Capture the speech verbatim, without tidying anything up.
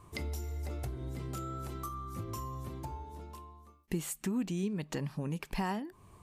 Bist du die mit den Honigperlen?